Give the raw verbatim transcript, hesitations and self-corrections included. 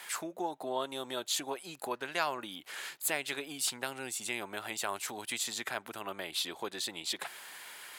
出过国，你有没有吃过异国的料理？在这个疫情当中的期间，有没有很想要出国去吃吃看不同的美食，或者是你是